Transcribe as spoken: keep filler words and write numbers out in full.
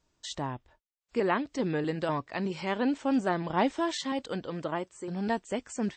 starb, gelangte Mullendorf an die Herren von seinem Reifferscheid und um dreizehnhundertsechsundvierzig